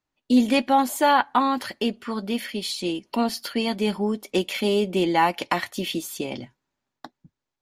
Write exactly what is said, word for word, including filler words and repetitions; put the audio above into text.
Il dépensa entre et pour défricher, construire des routes et créer des lacs artificiels.